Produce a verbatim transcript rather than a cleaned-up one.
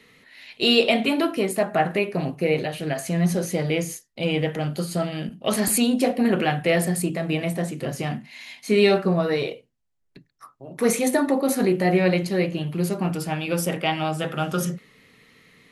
Y entiendo que esta parte como que de las relaciones sociales eh, de pronto son, o sea, sí, ya que me lo planteas así también esta situación, sí digo como de, pues sí está un poco solitario el hecho de que incluso con tus amigos cercanos de pronto